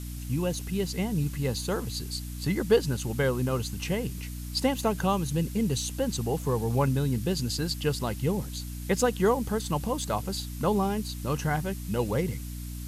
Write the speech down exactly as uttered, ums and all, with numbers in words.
U S P S and U P S services, so your business will barely notice the change. Stamps dot com has been indispensable for over one million businesses just like yours. It's like your own personal post office. No lines, no traffic, no waiting.